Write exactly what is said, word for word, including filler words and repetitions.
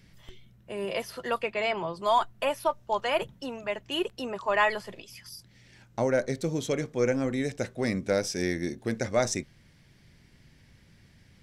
eh, es lo que queremos, ¿no? Eso, poder invertir y mejorar los servicios. Ahora, estos usuarios podrán abrir estas cuentas, eh, cuentas básicas.